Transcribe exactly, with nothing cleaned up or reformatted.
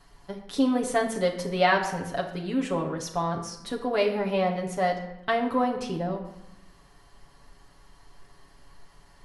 keenly sensitive to the absence of the usual response, took away her hand and said, "I am going, Tito."